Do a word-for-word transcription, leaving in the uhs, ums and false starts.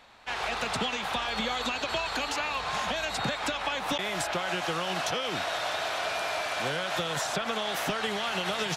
At the twenty-five yard line, the ball comes out, and it's picked up by Florida. Started their own two. They're at the Seminole thirty-one. Another